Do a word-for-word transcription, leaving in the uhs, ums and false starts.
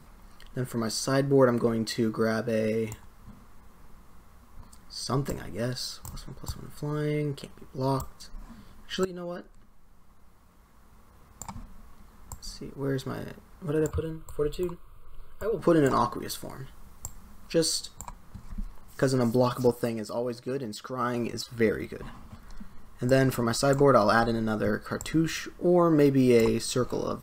Then for my sideboard, I'm going to grab a something, I guess. Plus one, plus one flying, can't be blocked. Actually, you know what? Let's see, where's my, what did I put in? Fortitude? I will put in an Aqueous form. Just because an unblockable thing is always good, and scrying is very good. And then for my sideboard, I'll add in another cartouche, or maybe a circle of